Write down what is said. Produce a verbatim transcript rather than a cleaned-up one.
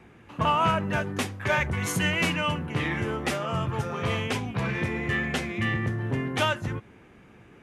Hard nut to crack, they say don't give your love away.